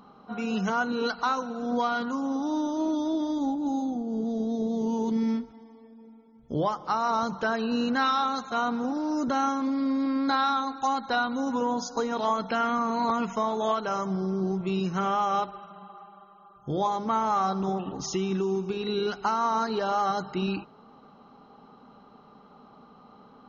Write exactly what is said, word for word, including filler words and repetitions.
بها الأولون وآتينا ثمود الناقة مبصرة فظلموا بها وما نرسل بالآيات